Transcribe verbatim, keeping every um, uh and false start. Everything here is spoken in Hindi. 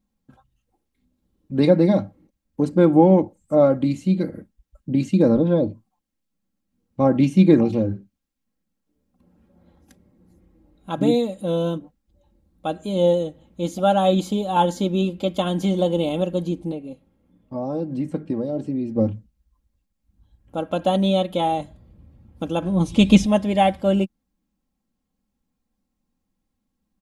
देखा देखा। उसमें वो डीसी का, डीसी का था ना शायद। हाँ डीसी का था शायद। अबे ये- अ, पत, अ, इस बार आई सी आरसीबी के चांसेस लग रहे हैं मेरे को जीतने के। हाँ जीत सकती है भाई आरसीबी इस बार। पर पता नहीं यार क्या है, मतलब उसकी किस्मत विराट कोहली